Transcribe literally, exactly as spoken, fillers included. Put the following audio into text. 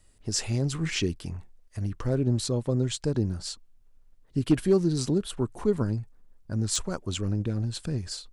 His hands were shaking, and he prided himself on their steadiness. He could feel that his lips were quivering, and the sweat was running down his face.